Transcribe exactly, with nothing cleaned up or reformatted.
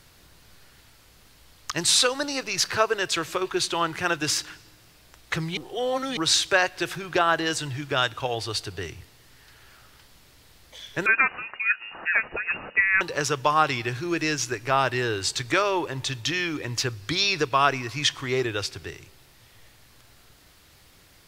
And so many of these covenants are focused on kind of this communal respect of who God is and who God calls us to be. And as a body to who it is that God is, to go and to do and to be the body that He's created us to be.